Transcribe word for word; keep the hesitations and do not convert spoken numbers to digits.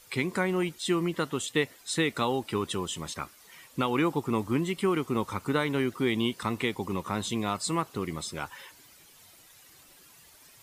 見解の一致を見たとして成果を強調しました。なお両国の軍事協力の拡大の行方に関係国の関心が集まっておりますが、